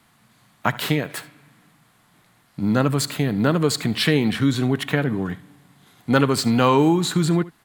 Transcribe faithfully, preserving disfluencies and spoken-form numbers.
I can't. None of us can. None of us can change who's in which category. None of us knows who's in which